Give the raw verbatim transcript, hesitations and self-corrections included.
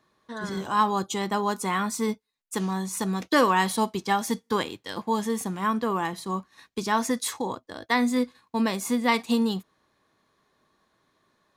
就是啊，我觉得我怎样是怎么什么对我来说比较是对的，或者是什么样对我来说比较是错的。但是我每次在听你